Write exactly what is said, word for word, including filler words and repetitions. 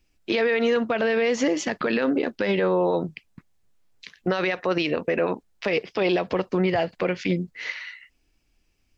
Y había venido un par de veces a Colombia, pero no había podido, pero fue, fue la oportunidad por fin.